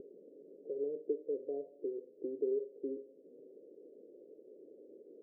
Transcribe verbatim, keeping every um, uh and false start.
Can I take a bus to Dido Street?